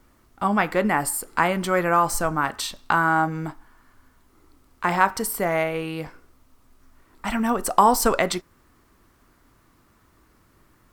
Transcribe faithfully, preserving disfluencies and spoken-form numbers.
Oh my goodness. I enjoyed it all so much. Um, I have to say, I don't know. It's also edu-